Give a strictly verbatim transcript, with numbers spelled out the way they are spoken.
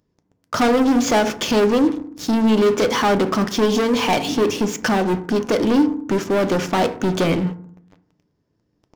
Calling himself Kevin, he related how the Caucasian had hit his car repeatedly before the fight began.